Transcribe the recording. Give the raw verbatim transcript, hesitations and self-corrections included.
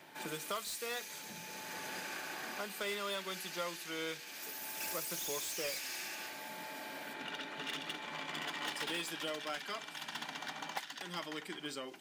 to the third step, and finally I'm going to drill through with the fourth step. To raise the drill back up and have a look at the result.